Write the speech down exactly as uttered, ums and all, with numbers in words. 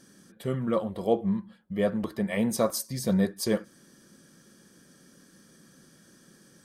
Tümmler und Robben werden durch den Einsatz dieser Netze